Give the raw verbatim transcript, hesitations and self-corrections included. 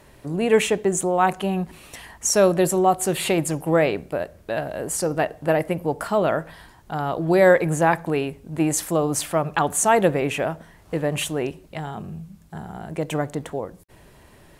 Leadership is lacking, so there's lots of shades of gray, but uh, so that, that I think will color uh, where exactly these flows from outside of Asia eventually um, uh, get directed toward.